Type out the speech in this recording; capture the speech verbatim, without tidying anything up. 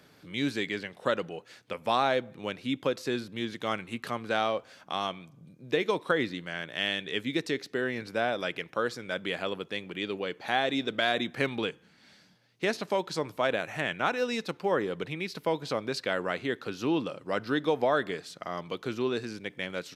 music is incredible. The vibe when he puts his music on and he comes out, um, they go crazy, man. And if you get to experience that like in person, that'd be a hell of a thing. But either way, Paddy the Baddy Pimblett, he has to focus on the fight at hand. Not Ilia Topuria, but he needs to focus on this guy right here, Kazula, Rodrigo Vargas. Um, but Kazula is his nickname. That's